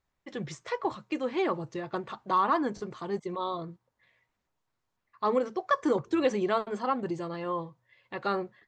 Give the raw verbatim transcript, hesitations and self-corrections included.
좀 비슷할 것 같기도 해요. 맞죠? 약간 다 나라는 좀 다르지만 아무래도 똑같은 업종에서 일하는 사람들이잖아요. 약간